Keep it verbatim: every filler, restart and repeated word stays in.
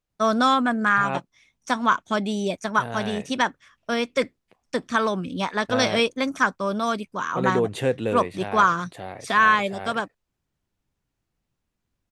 โตโน่มันมาแบบครับจังหวะพอดีอ่ะจังหวะใช่พอดีที่แบบเอ้ยตึกตึกถล่มอย่างเงี้ยแล้วก็ใช่เลยเอ้ยเล่นข่าวโตโน่ดีกว่าก็เลยโดนเอามาแบบเชิดเลกลยใช่บดีกว่าใช่ใช่ใช่ใช่แล้วก็แบบ